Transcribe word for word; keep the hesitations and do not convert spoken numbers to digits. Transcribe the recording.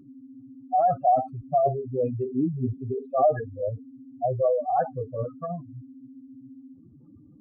Firefox is probably the easiest to get started with, although I prefer Chrome.